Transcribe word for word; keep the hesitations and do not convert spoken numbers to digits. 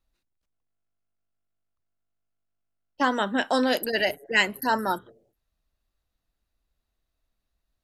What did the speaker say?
Tamam, ha, ona göre yani tamam.